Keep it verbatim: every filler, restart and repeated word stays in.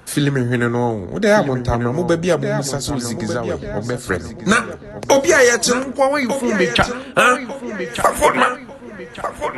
Filmi hwene no wo dey abontam mo ba bia mo saso zigiza we obe friend na obi ayete nko wa yifun betwa ha